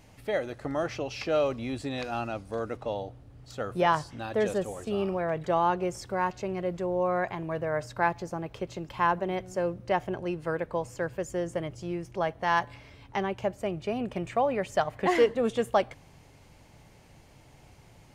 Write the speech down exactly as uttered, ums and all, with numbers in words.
Fair, the commercial showed using it on a vertical surface, yeah, not there's just a scene where a dog is scratching at a door and where there are scratches on a kitchen cabinet, so definitely vertical surfaces, and it's used like that. And I kept saying, Jane, control yourself, because it, it was just like